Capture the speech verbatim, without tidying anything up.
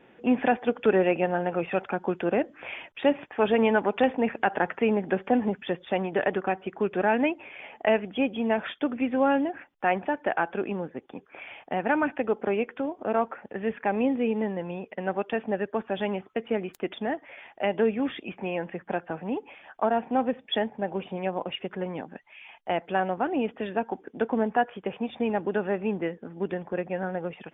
infrastruktury Regionalnego Ośrodka Kultury przez stworzenie nowoczesnych, atrakcyjnych, dostępnych przestrzeni do edukacji kulturalnej w dziedzinach sztuk wizualnych, tańca, teatru i muzyki. W ramach tego projektu rok zyska między innymi nowoczesne wyposażenie specjalistyczne do już istniejących pracowni oraz nowy sprzęt nagłośnieniowo-oświetleniowy. Planowany jest też zakup dokumentacji technicznej na budowę windy w budynku Regionalnego Ośrodka